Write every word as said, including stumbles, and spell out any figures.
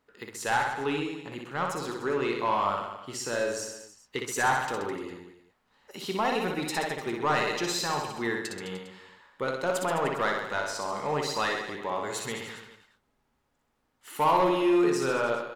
exactly, and he pronounces it really odd. He says, exactly. He might even be technically right, it just sounds weird to me. But that's my only gripe with that song, only slightly bothers me. Follow You is a